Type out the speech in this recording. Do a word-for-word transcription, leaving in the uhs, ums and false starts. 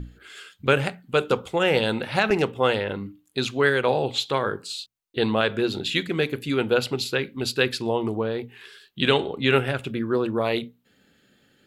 But but the plan, having a plan is where it all starts in my business. You can make a few investment mistake, mistakes along the way. You don't you don't have to be really right